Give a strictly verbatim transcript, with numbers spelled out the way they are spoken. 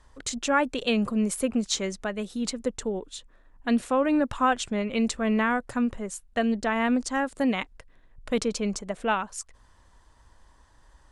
To dry the ink on the signatures by the heat of the torch, unfolding the parchment into a narrower compass than the diameter of the neck, put it into the flask.